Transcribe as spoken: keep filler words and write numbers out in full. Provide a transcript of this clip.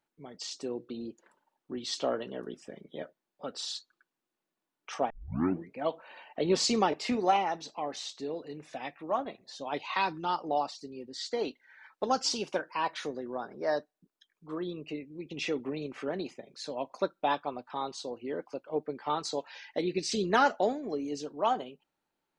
Might still be restarting everything. Yep, let's try. There we go. And you'll see my two labs are still in fact running. So I have not lost any of the state. But let's see if they're actually running. Yeah, green, can, we can show green for anything. So I'll click back on the console here, click open console, and you can see not only is it running,